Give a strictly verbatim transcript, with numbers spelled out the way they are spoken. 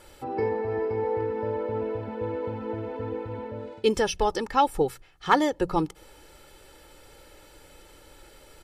Intersport im Kaufhof. Halle bekommt